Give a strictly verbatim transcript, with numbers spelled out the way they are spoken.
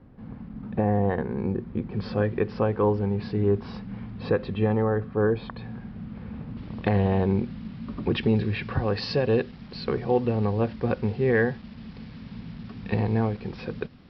and you can cycle, it cycles, and you see it's set to January first, and which means we should probably set it. So we hold down the left button here, and now we can set the